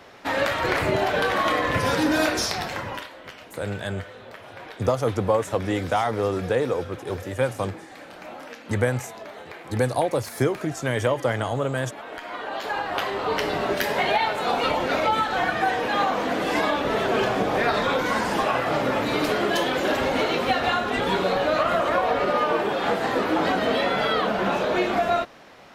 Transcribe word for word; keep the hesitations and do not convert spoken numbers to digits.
En, en dat is ook de boodschap die ik daar wilde delen op het, op het event. Van, je, bent, je bent altijd veel kritischer naar jezelf dan naar andere mensen.